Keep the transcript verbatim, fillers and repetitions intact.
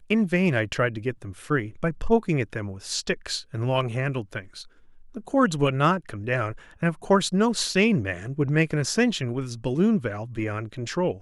In vain I tried to get them free by poking at them with sticks and long-handled things. The cords would not come down, and of course no sane man would make an ascension with his balloon valve beyond control.